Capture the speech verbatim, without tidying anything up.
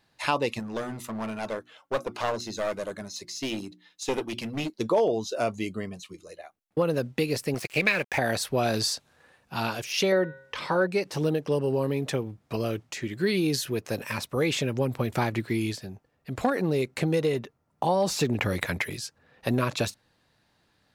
how they can learn from one another, what the policies are that are going to succeed so that we can meet the goals of the agreements we've laid out. One of the biggest things that came out of Paris was uh, a shared target to limit global warming to below two degrees with an aspiration of one point five degrees. And importantly, it committed all signatory countries and not just